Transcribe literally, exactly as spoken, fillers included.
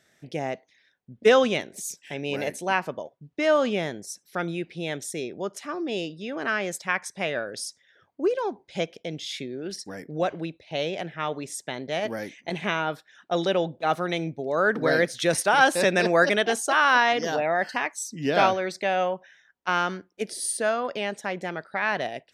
get billions. I mean, right. It's laughable. Billions from U P M C. Well, tell me, you and I as taxpayers, we don't pick and choose right. what we pay and how we spend it right. and have a little governing board where right. it's just us and then we're going to decide yeah. where our tax yeah. dollars go. Um, it's so anti-democratic.